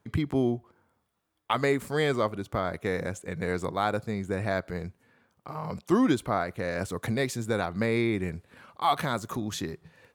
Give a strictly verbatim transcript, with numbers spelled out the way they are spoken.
people, I made friends off of this podcast, and there's a lot of things that happen um, through this podcast or connections that I've made and all kinds of cool shit.